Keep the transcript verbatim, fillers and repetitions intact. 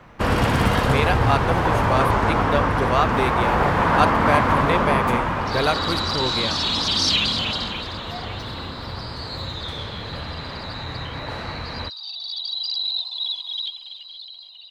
ਮੇਰਾ ਆਤਮ-ਵਿਸ਼ਵਾਸ ਇਕਦਮ ਜਵਾਬ ਦੇ ਗਿਆ, ਹੱਥ-ਪੈਰ ਠੰਡੇ ਪੈ ਗਏ, ਗਲਾ ਖੁਸ਼ਕ ਹੋ ਗਿਆ.